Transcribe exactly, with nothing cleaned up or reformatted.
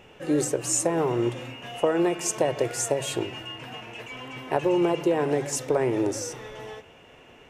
use of sound for an ecstatic session. Abu Madian explains,